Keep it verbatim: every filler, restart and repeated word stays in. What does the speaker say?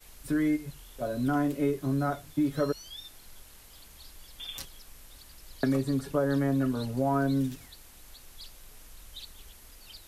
three, got a nine eight on that B cover. Amazing Spider-Man number one.